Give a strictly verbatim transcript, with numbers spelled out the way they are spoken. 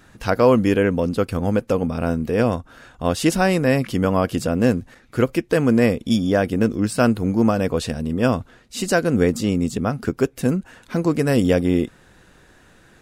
다가올 미래를 먼저 경험했다고 말하는데요. 어, 시사인의 김영하 기자는 그렇기 때문에 이 이야기는 울산 동구만의 것이 아니며 시작은 외지인이지만 그 끝은 한국인의 이야기